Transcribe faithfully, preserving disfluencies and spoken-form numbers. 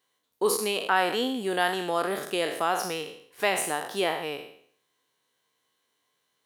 اس نے آئرین یونانی مورخ کے الفاظ میں فیصلہ کیا ہے۔